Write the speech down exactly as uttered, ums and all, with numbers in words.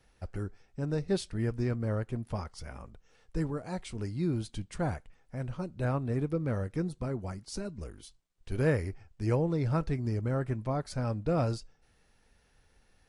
in the history of the American foxhound. They were actually used to track and hunt down Native Americans by white settlers. Today, the only hunting the American foxhound does